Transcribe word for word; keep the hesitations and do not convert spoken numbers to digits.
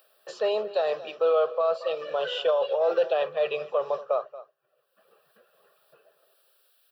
At the same time, people were passing my shop all the time heading for Makkah.